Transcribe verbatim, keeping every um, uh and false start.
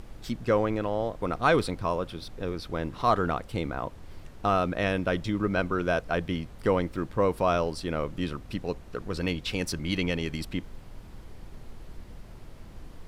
keep going and all. When I was in college, it was, it was when Hot or Not came out. Um, and I do remember that I'd be going through profiles, you know, these are people, there wasn't any chance of meeting any of these people.